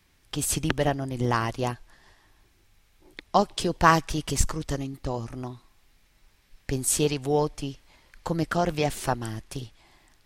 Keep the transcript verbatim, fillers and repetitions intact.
che si librano nell'aria, occhi opachi che scrutano intorno, pensieri vuoti come corvi affamati,